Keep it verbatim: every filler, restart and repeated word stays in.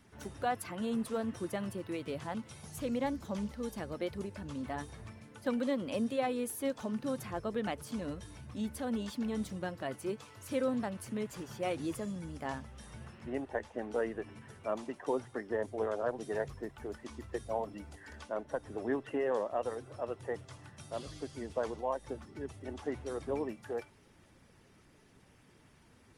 국가장애인 지원 보장 제도에 대한 세밀한 검토 작업에 돌입합니다. 정부는 엔디아이에스 검토 작업을 마친 후 이천이십 년 중반까지 새로운 방침을 제시할 예정입니다. The impact can be that um, because, for example, we're unable to get access to assistive technology um, such as a wheelchair or other other tech um, as quickly as they would like, to impede their ability to